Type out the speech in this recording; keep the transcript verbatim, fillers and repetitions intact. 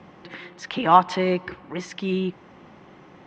It's chaotic, risky,